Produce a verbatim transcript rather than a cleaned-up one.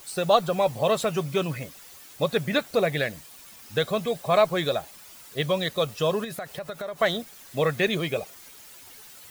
सेवा जमा भरोसा योग्य नुहे मते विरक्त लागिलानी देखंतु खराब होई गला एवं एक जरूरी साक्षात्कार पई मोर डेरी होई गला।